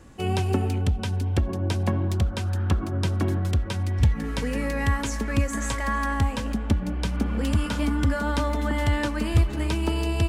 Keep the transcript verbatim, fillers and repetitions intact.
Free as the sky, we can go where we please.